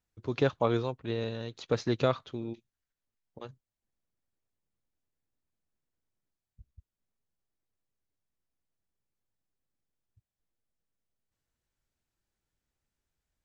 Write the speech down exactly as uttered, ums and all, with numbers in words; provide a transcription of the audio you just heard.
Le poker, par exemple, et qui passe les cartes ou. Ouais.